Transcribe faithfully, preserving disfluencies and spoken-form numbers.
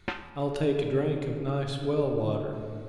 I'll take a drink of nice well water.